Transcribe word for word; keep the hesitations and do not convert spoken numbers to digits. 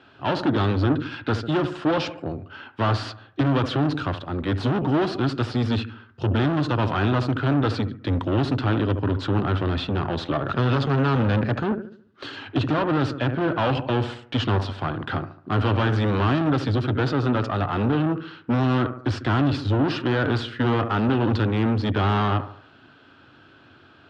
ausgegangen sind, dass ihr Vorsprung, was Innovationskraft angeht, so groß ist, dass sie sich problemlos darauf einlassen können, dass sie den großen Teil ihrer Produktion einfach nach China auslagern. Also lass mal einen Namen nennen, Apple? Ich glaube, dass Apple auch auf die Schnauze fallen kann. Einfach weil sie meinen, dass sie so viel besser sind als alle anderen, nur es gar nicht so schwer ist für andere Unternehmen, sie da